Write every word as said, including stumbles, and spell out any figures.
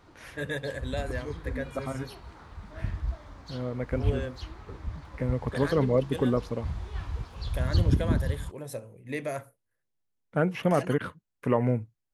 لا يا عم تكاتس. امتحان. آه، انا كان في وكان كان كنت بكره عندي المواد دي كلها مشكله، بصراحه. كان عندي مشكله مع تاريخ اولى ثانوي. ليه بقى؟ عندي مشكله مع مع ان التاريخ في العموم.